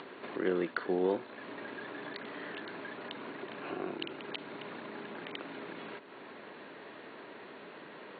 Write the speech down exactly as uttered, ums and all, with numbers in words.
really cool. Um,